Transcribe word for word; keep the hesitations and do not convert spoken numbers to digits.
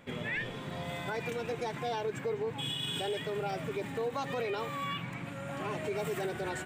ভাই তোমাদেরকে একটাই আরজ করবো, জানে তোমরা আজ থেকে তওবা করে নাও। হ্যাঁ ঠিক আছে, জানে তোমরা